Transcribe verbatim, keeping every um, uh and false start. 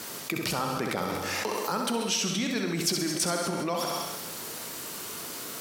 geplant begann. Anton studierte nämlich zu dem Zeitpunkt noch